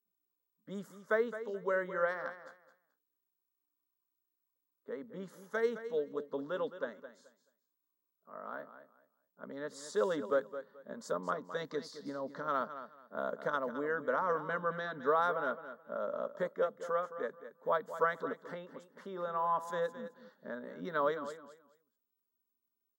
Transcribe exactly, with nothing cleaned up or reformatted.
Be faithful where you're at. Okay, be faithful with the little things. All right? I mean, it's silly, but, and some might think it's, you know, kind of uh, kind of weird, but I remember, man, driving a, a pickup truck that, quite frankly, the paint was peeling off it, and, and you know, it was